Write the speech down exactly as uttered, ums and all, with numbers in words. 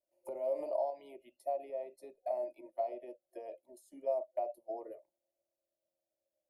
The Roman army retaliated and invaded the Insula Patuvorum.